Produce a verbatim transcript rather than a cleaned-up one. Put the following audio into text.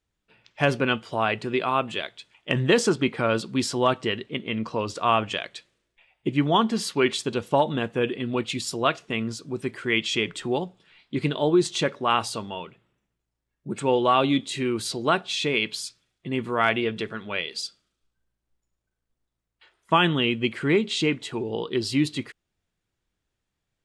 has been applied to the object, and this is because we selected an enclosed object. If you want to switch the default method in which you select things with the Create Shape tool, you can always check Lasso mode, which will allow you to select shapes in a variety of different ways. Finally, the Create Shape tool is used to